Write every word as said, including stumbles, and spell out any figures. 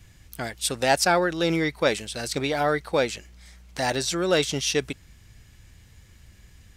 Alright, so that's our linear equation. So that's going to be our equation. That is the relationship between